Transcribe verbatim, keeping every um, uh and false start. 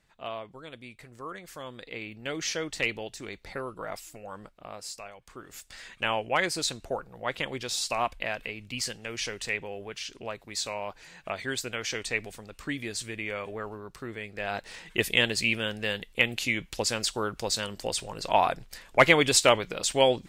Uh, we're going to be converting from a no-show table to a paragraph form uh, style proof. Now, why is this important? Why can't we just stop at a decent no-show table, which, like we saw, uh, here's the no-show table from the previous video where we were proving that if n is even, then n cubed plus n squared plus n plus one is odd. Why can't we just stop with this? Well,